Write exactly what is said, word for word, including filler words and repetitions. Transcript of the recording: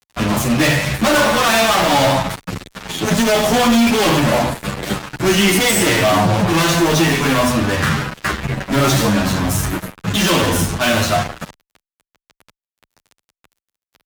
ありますんで、まだここら辺はあのうちの公認コーチの藤井先生が詳しく教えてくれますので、よろしくお願いします。以上です。ありがとうございました。